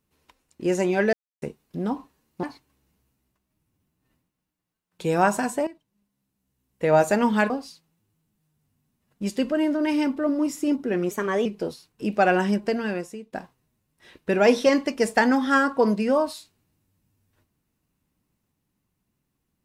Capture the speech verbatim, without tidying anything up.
Y el Señor le dice, no, no. ¿Qué vas a hacer? ¿Te vas a enojar? Y estoy poniendo un ejemplo muy simple, mis amaditos, y para la gente nuevecita. Pero hay gente que está enojada con Dios.